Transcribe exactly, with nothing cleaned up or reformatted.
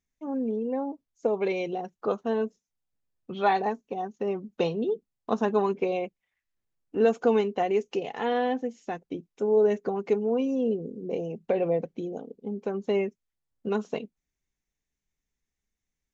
un hilo sobre las cosas raras que hace Penny. O sea, como que los comentarios que hace, sus actitudes, como que muy de pervertido. Entonces, no sé.